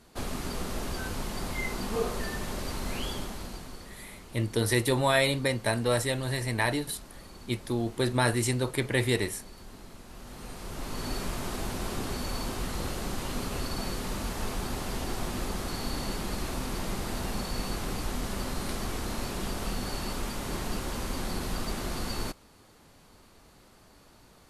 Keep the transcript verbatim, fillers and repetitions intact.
Entonces yo me voy a ir inventando hacia unos escenarios y tú pues más diciendo qué prefieres.